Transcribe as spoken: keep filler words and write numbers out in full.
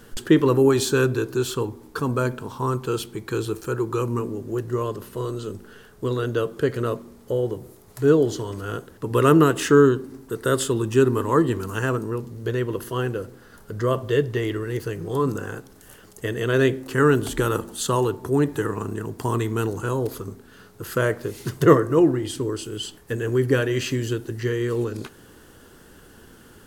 People have always said that this will come back to haunt us because the federal government will withdraw the funds and we'll end up picking up all the bills on that. But, but I'm not sure that that's a legitimate argument. I haven't really been able to find a, a drop dead date or anything on that. And, and I think Karen's got a solid point there on, you know, Pawnee mental health and the fact that there are no resources. And then we've got issues at the jail and